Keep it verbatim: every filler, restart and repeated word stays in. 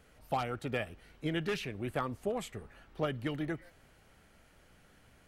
fire today. In addition, we found Forster pled guilty to